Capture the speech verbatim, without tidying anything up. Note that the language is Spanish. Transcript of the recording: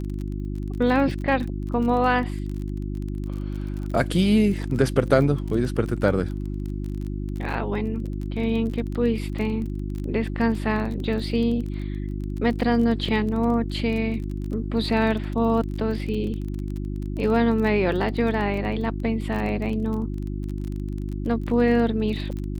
Hola Oscar, ¿cómo vas? Aquí despertando, hoy desperté tarde. Ah, bueno, qué bien que pudiste descansar. Yo sí me trasnoché anoche, me puse a ver fotos y, y bueno, me dio la lloradera y la pensadera y no, no pude dormir.